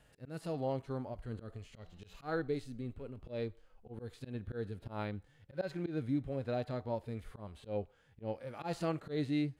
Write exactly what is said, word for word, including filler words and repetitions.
And that's how long-term uptrends are constructed. Just higher bases being put into play over extended periods of time. And that's going to be the viewpoint that I talk about things from. So, you know, if I sound crazy,